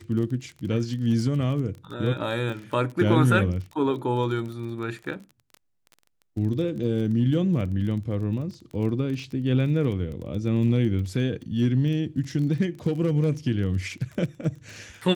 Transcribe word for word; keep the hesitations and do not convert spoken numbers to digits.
Blok üç birazcık vizyon abi. Yok, aynen. Farklı konser ko- kovalıyor musunuz başka? Burada e, milyon var. Milyon performans. Orada işte gelenler oluyor. Bazen onlara gidiyorum. Mesela yirmi üçünde Kobra Murat geliyormuş.